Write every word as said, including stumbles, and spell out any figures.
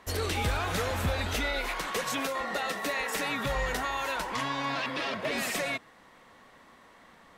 for the king, what you know about that? Say you going harder. Mm, they say